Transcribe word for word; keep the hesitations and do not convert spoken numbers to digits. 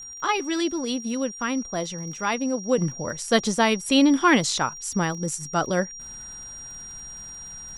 I really believe you would find pleasure in driving a wooden horse such as I have seen in harness shops, smiled Missus Butler.